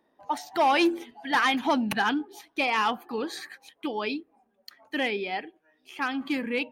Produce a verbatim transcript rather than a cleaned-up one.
Osgoi Blaen Honddan, Gaeaf Gwsg, Doi, Dreier, Llangurig.